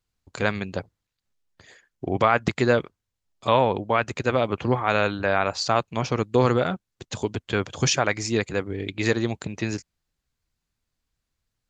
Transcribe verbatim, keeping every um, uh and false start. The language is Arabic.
وكلام من ده. وبعد كده اه وبعد كده بقى بتروح على ال... على الساعة اتناشر الظهر بقى، بتخ... بت... بتخش على جزيرة كده. الجزيرة دي ممكن تنزل.